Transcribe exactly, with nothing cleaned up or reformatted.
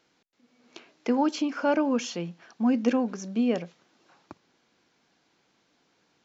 ты очень хороший мой друг сбер